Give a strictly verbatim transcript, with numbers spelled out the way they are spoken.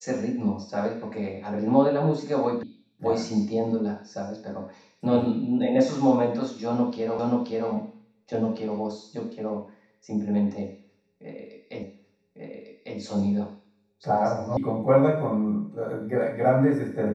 ese ritmo, ¿sabes? Porque al ritmo de la música voy, voy Ya. sintiéndola, ¿sabes? Pero no, en esos momentos yo no quiero, yo no quiero, yo no quiero voz, yo quiero simplemente eh, el, eh, el sonido, ¿sabes? Claro, ¿no? Y concuerda con eh, gra- grandes este,